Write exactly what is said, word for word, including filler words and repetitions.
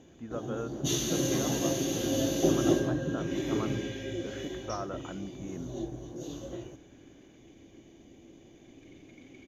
dieser Welt passieren was. Kann man das verändern? Kann man Schicksale angehen?